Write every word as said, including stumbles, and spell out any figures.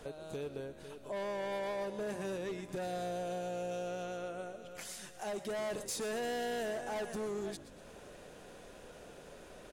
دل آل حیدر اگرچه عدوش